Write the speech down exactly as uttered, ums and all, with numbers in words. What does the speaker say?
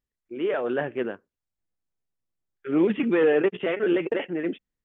ليه اقول لها كده؟ رموشك برمش عينه اللي جرح رمش